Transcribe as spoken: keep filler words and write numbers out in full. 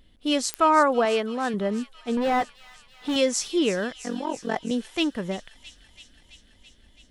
He is far away in London, and yet he is here and won't let me think of it.